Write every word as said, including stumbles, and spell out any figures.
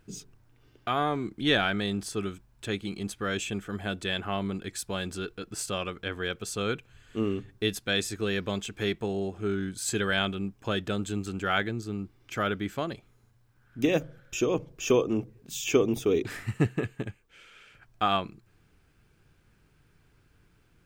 Um, yeah, I mean, sort of taking inspiration from how Dan Harmon explains it at the start of every episode. Mm. It's basically a bunch of people who sit around and play Dungeons and Dragons and try to be funny. Yeah, sure. Short and short and sweet. um,